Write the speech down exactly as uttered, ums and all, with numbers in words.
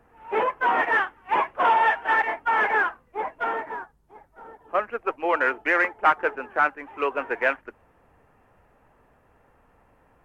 Hundreds of mourners bearing placards and chanting slogans against the